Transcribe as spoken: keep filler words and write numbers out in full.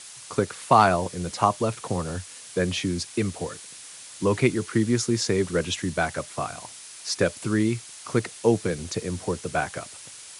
Click File in the top left corner, then choose Import. Locate your previously saved registry backup file. Step three, click Open to import the backup.